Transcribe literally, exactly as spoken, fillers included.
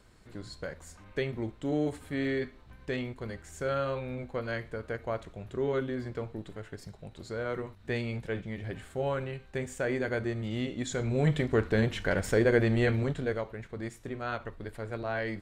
Aqui os specs. Tem Bluetooth, tem conexão, conecta até quatro controles, então o Bluetooth acho que é cinco ponto zero. Tem entradinha de headphone, tem saída H D M I, isso é muito importante, cara. A saída H D M I é muito legal pra gente poder streamar, pra poder fazer live.